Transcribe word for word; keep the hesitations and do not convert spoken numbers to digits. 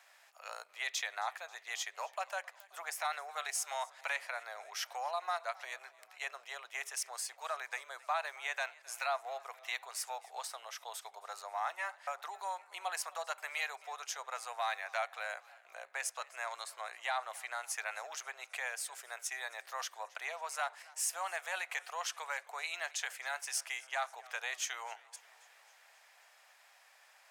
dječje naknade, dječji doplatak. S druge strane uveli smo prehrane u školama, dakle jednom dijelu djece smo osigurali da imaju barem jedan zdrav obrok tijekom svog osnovnoškolskog obrazovanja. Drugo, imali smo dodatne mjere u području obrazovanja, dakle besplatne, odnosno javno financirane udžbenike, sufinanciranje troškova prijevoza, sve one velike troškove koje inače financijski jako opterećuju.